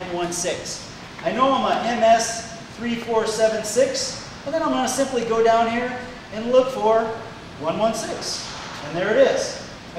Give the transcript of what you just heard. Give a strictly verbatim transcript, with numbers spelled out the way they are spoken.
one six. I know I'm a M S three four seven six, and then I'm going to simply go down here and look for one one six. And there it is.